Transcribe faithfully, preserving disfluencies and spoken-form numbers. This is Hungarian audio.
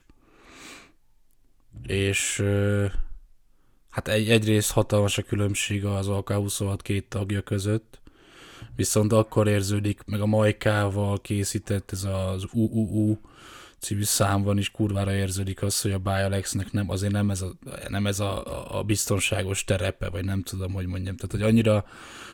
És hát egy, egyrészt hatalmas a különbség az á ká huszonhat két tagja között, viszont akkor érződik, meg a Majkával készített ez az u u u című számban is kurvára érződik az, hogy a Bialexnek nem, azért nem ez, a, nem ez a, a biztonságos terepe, vagy nem tudom, hogy mondjam. Tehát, hogy annyira